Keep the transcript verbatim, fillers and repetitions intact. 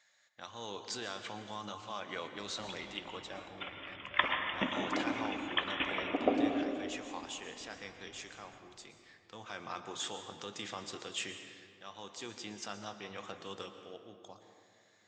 然后自然风光的话，有优胜美地国家公园，然后太浩湖那边冬天还可以去滑雪，夏天可以去看湖景，都还蛮不错，很多地方值得去。然后旧金山那边有很多的博物馆。